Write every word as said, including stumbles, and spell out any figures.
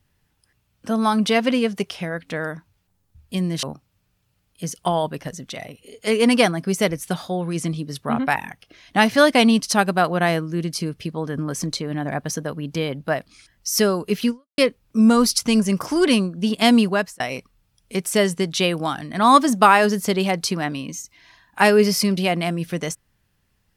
The longevity of the character in the show is all because of Jay. And again, like we said, it's the whole reason he was brought mm-hmm. back. Now, I feel like I need to talk about what I alluded to if people didn't listen to another episode that we did. But so if you look at most things, including the Emmy website, it says that Jay won. And all of his bios, it said he had two Emmys. I always assumed he had an Emmy for this.